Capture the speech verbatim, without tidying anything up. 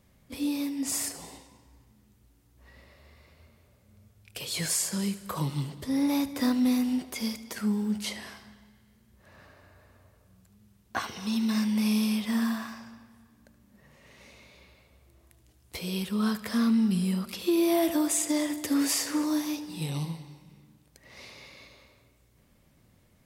Pienso que yo soy completamente tuya, a mi manera, pero a cambio quiero ser tu sueño